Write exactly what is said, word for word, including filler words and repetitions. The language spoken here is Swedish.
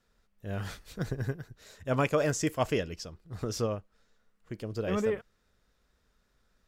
Ja. Ja, man kan ha en siffra fel liksom. Så skickar man till dig ja, istället.